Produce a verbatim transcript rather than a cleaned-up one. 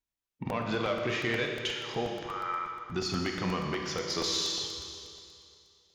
Modzilla, appreciate it. Hope this will become a big success.